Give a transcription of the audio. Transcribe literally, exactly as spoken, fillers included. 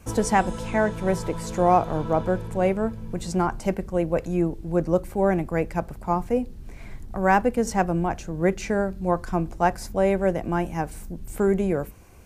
It does have a characteristic straw or rubber flavor, which is not typically what you would look for in a great cup of coffee. Arabicas have a much richer, more complex flavor that might have fruity or